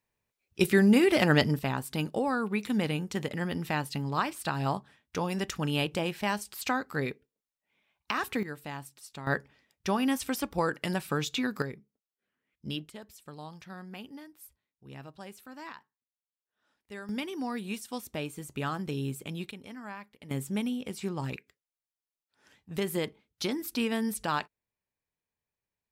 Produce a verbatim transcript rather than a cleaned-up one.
If you're new to intermittent fasting or recommitting to the intermittent fasting lifestyle, join the twenty-eight day Fast Start group. After your fast start, join us for support in the first year group. Need tips for long-term maintenance? We have a place for that. There are many more useful spaces beyond these, and you can interact in as many as you like. Visit jen stevens dot com